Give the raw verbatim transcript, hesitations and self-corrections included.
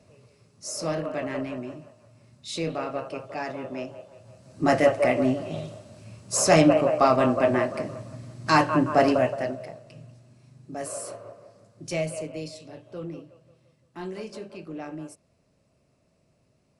स्वर्ग बनाने में, शिव बाबा के कार्य में मदद करनी है। स्वयं को पावन बनाकर, आत्म परिवर्तन करके, बस जैसे देशभक्तों ने अंग्रेजों की गुलामी